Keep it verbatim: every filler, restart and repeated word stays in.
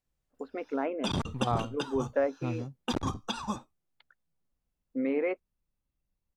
उसमें एक लाइन है वाह। जो बोलता है हाँ कि हाँ। मेरे